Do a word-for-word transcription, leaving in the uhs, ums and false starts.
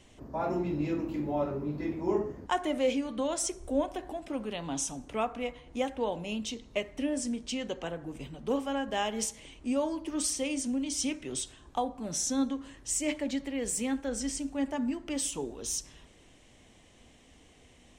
Para o mineiro que mora no interior, a T V Rio Doce conta com programação própria e atualmente é transmitida para Governador Valadares e outros seis municípios, alcançando cerca de trezentas e cinquenta mil pessoas.